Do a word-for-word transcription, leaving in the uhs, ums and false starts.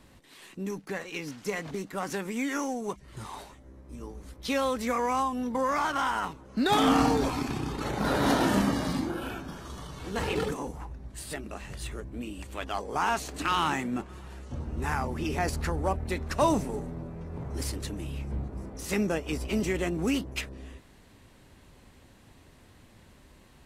Nuka is dead because of you! No. You've killed your own brother! No! Let him go. Simba has hurt me for the last time. Now he has corrupted Kovu. Listen to me. Simba is injured and weak.